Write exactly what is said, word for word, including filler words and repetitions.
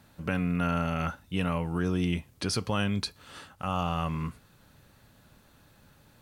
been, uh, you know, really disciplined. Um,